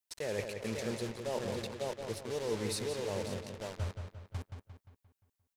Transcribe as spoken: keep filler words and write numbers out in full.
static in terms of development, with little research development.